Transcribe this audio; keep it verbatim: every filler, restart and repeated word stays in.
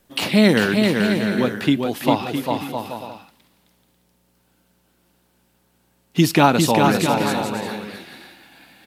cared, cared what people what thought. People thought. He's got us He's all. Got us all.